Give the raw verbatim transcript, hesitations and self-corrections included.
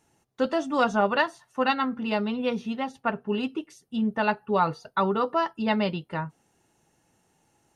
Totes dues obres foren àmpliament llegides per polítics i intel·lectuals a Europa i Amèrica.